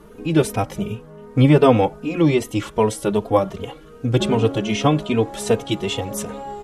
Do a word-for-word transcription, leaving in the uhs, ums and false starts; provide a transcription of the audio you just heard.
I dostatniej. Nie wiadomo, ilu jest ich w Polsce dokładnie. Być może to dziesiątki lub setki tysięcy.